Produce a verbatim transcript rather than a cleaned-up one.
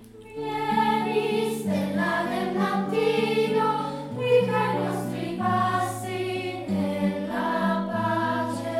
Vieni, stella del mattino, guida i nostri passi nella pace.